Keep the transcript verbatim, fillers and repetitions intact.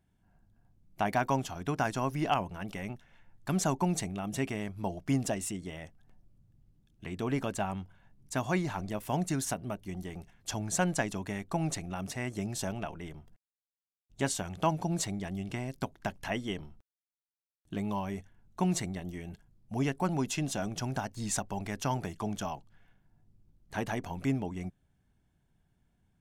大家剛才都戴咗 V R 眼鏡，感受工程纜車嘅無邊際視野。嚟到呢個站就可以行入仿照實物原型重新製造嘅工程纜車影相留念，一嘗當工程人員嘅獨特體驗。另外，工程人員每日均會穿上重達二十磅嘅裝備工作，睇睇旁邊模型